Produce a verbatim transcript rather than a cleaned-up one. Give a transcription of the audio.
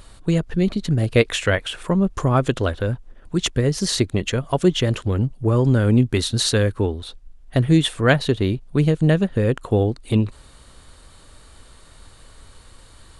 We are permitted to make extracts from a private letter which bears the signature of a gentleman well known in business circles, and whose veracity we have never heard called in